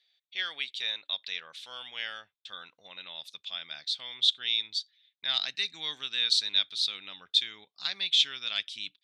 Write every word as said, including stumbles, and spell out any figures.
Here we can update our firmware, turn on and off the Pimax home screens. Now, I did go over this in episode number two. I make sure that I keep